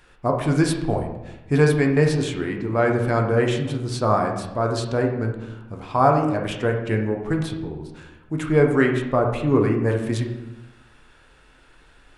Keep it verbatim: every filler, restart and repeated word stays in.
Up to this point, it has been necessary to lay the foundations of the science by the statement of highly abstract general principles, which we have reached by purely metaphysical